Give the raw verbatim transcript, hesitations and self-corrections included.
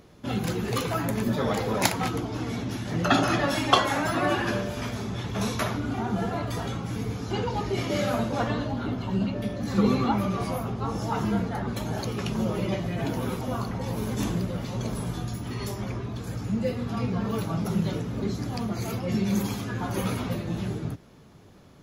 진짜 맛있어요. 진짜 오랜만에